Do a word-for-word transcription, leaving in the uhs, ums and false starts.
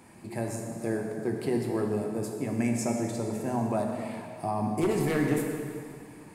because their their kids were the, the you know main subjects of the film. But um, it is very different.